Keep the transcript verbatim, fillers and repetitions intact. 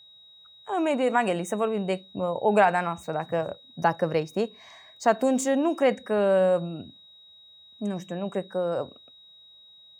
în medie evanghelic, să vorbim de o grada noastră, dacă, dacă vrei, știi? Și atunci nu cred că, nu știu, nu cred că